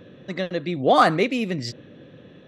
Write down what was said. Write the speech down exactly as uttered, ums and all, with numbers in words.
going to be one, maybe even